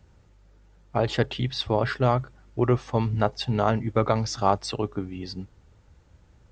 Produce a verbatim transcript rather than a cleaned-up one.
Al-Chatibs Vorschlag wurde vom Nationalen Übergangsrat zurückgewiesen.